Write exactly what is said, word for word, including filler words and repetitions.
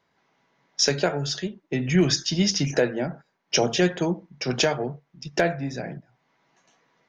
Sa carrosserie est due au styliste italien Giorgetto Giugiaro d'Italdesign.